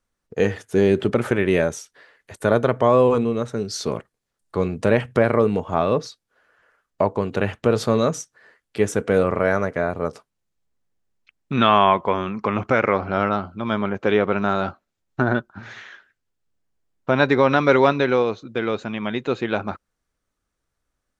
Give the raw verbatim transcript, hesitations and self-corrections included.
Este, ¿tú preferirías estar atrapado en un ascensor con tres perros mojados o con tres personas que se pedorrean a cada rato? No, con, con los perros, la verdad, no me molestaría para nada. Fanático number one de los, de los animalitos y las mascotas.